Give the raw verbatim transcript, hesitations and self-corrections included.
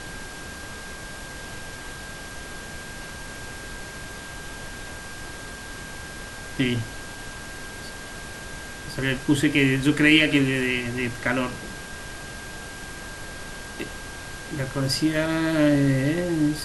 Sí. O sea, que puse que yo creía que de, de- de calor. La conocía. eh,